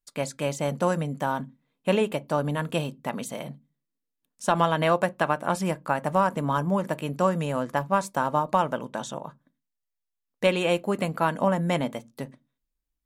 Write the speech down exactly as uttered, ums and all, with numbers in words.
asiakaskeskeiseen toimintaan ja liiketoiminnan kehittämiseen. Samalla ne opettavat asiakkaita vaatimaan muiltakin toimijoilta vastaavaa palvelutasoa. Peli ei kuitenkaan ole menetetty.